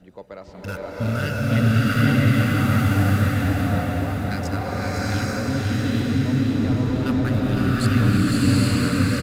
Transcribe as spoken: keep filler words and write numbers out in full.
de cooperação federal.